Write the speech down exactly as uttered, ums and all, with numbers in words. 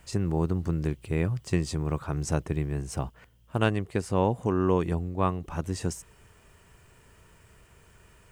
진 모든 분들께요 진심으로 감사드리면서 하나님께서 홀로 영광 받으셨습니다.